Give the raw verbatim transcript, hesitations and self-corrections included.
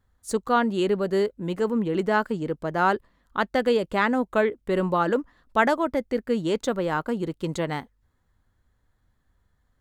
சுக்கான் ஏறுவது மிகவும் எளிதாக இருப்பதால், அத்தகைய கேனோக்கள் பெரும்பாலும் படகோட்டத்திற்கு ஏற்றவையாக இருக்கின்றன.